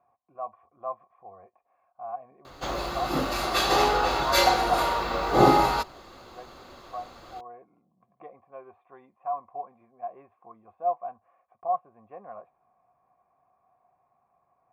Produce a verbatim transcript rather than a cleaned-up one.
love love for it. Uh, and it was praying for it, getting to know the streets. How important do you think that is for yourself and for pastors in general?